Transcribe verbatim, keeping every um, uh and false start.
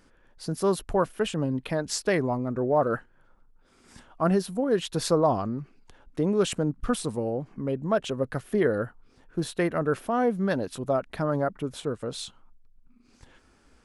since those poor fishermen can't stay long underwater. On his voyage to Ceylon, the Englishman Percival made much of a Kaffir, who stayed under five minutes without coming up to the surface.